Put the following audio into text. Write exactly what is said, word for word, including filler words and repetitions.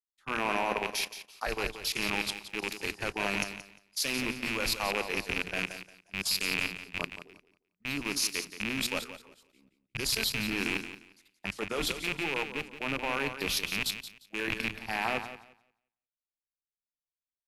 turn on auto highlight channels, real estate headlines. Same with U S holidays and events, and the same monthly real estate newsletter. This is new, and for those of you who are with one of our editions, where you have